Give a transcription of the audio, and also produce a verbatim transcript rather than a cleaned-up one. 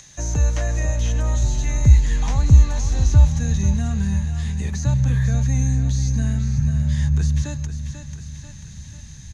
Jak za prchavým snem, bez před